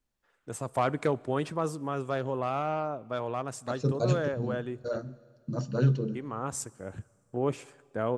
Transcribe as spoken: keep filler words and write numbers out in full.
Dessa fábrica é o point, mas, mas vai rolar, vai rolar na A cidade toda cidade ou é o toda. L? É, na cidade toda. Que massa, cara. Poxa,